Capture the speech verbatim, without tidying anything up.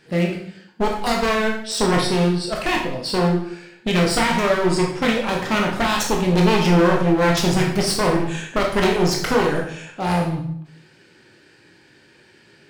think, with other sources of capital. So, you know, Sato is a pretty iconoclastic individual. If you watch his episode, but pretty, it was clear. Um,